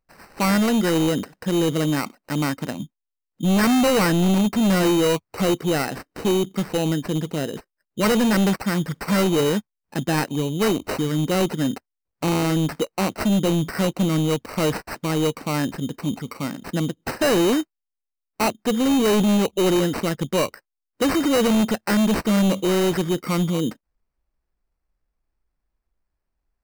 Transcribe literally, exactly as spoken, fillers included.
Final ingredient to leveling up our marketing. Number one, you need to know your K P Is, key performance indicators. What are the numbers trying to tell you about your reach, your engagement, and the action being taken on your posts by your clients and potential clients? Number two, actively reading your audience like a book. This is where you need to understand the areas of your content